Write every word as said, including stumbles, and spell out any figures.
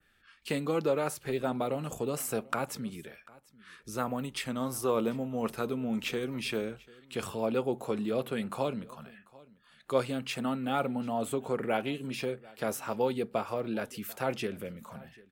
که انگار داره از پیغمبران خدا سبقت میگیره. زمانی چنان ظالم و مرتد و منکر میشه که خالق و کلیات رو انکار میکنه. گاهی هم چنان نرم و نازک و رقیق میشه که از هوای بهار لطیفتر جلوه میکنه.